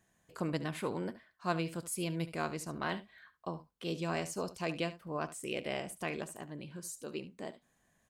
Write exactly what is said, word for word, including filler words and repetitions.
kombination har vi fått se mycket av i sommar. Och jag är så taggad på att se det stylas även i höst och vinter.